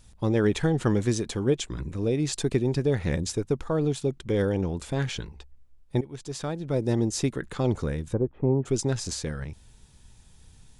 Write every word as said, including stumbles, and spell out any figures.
On their return from a visit to Richmond, the ladies took it into their heads that the parlors looked bare and old-fashioned, and it was decided by them in secret conclave that a change was necessary.